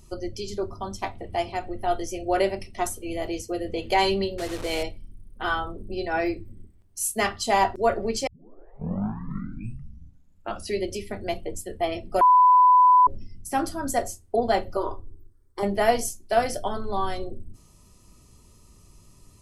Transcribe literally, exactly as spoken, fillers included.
or the digital contact that they have with others in whatever capacity that is, whether they're gaming, whether they're, um, you know, Snapchat, what, whichever, uh, through the different methods that they've got. Sometimes that's all they've got. And those those online